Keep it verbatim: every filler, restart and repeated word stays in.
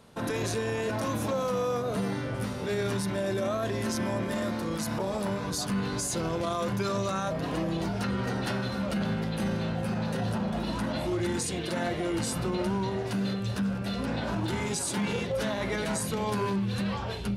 Não tem jeito, flor, meus melhores momentos bons são ao teu lado. Por isso entregue eu estou, por isso entregue eu estou.